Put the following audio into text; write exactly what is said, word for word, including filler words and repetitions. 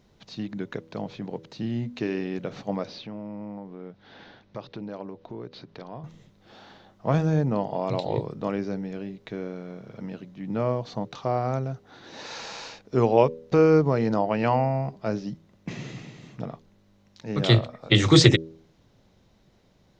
optique, de capteurs en fibre optique et la formation de partenaires locaux, et cetera. Ouais, ouais, non. Alors, Ok. euh, dans les Amériques, euh, Amérique du Nord, centrale, Europe, euh, Moyen-Orient, Asie. Voilà. Et Ok. euh, Et du coup, c'était